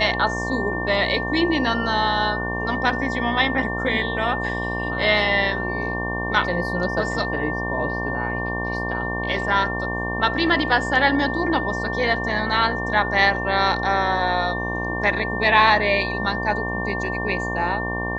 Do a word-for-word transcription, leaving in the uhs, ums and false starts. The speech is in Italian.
assurde e quindi non, non partecipo mai per quello. Eh, ma cioè nessuno sa posso... le risposte, dai, ci sta. Esatto. Ma prima di passare al mio turno posso chiedertene un'altra per, uh, per recuperare il mancato punteggio di questa?